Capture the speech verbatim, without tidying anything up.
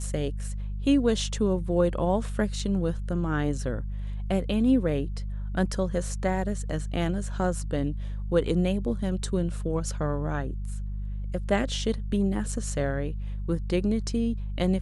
sakes, he wished to avoid all friction with the miser, at any rate until his status as Anna's husband would enable him to enforce her rights. If that should be necessary, with dignity and